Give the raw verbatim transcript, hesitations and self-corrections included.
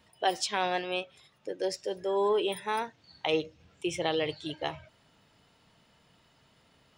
परछावन में। तो दोस्तों दो यहाँ एक तीसरा लड़की का।